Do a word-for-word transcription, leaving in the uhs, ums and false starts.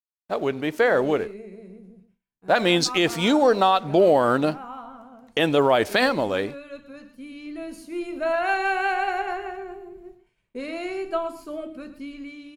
That wouldn't be fair, would it? That means if you were not born in the right family,